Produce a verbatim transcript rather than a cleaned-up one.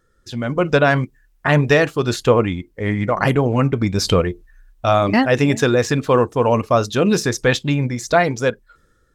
Remember that I'm I'm there for the story. Uh, you know, I don't want to be the story. Um, yeah, I think yeah. it's a lesson for for all of us journalists, especially in these times, that